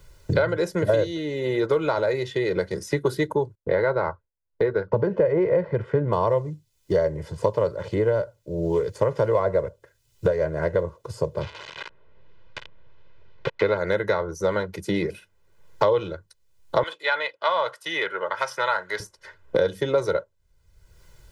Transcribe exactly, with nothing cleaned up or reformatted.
اعمل اسم فيه عارف. يدل على اي شيء، لكن سيكو سيكو يا جدع، ايه ده؟ طب انت ايه اخر فيلم عربي يعني في الفترة الأخيرة واتفرجت عليه وعجبك؟ ده يعني عجبك القصة بتاعته؟ كده هنرجع بالزمن كتير. هقول لك. اه مش يعني اه كتير، انا حاسس ان انا عجزت. الفيل الازرق.